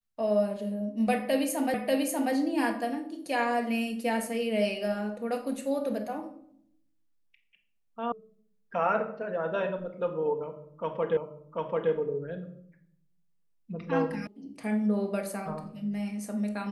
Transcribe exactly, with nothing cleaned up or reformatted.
और बट तभी समझ तभी समझ नहीं आता ना कि क्या लें, क्या सही रहेगा। थोड़ा कुछ हो तो बताओ। हाँ, कार का ज्यादा है ना, मतलब वो होगा, कंफर्टेबल कंफर्टेबल होगा, है ना, हाँ, मतलब। काम ठंड हो बरसात हाँ, हो, में सब में काम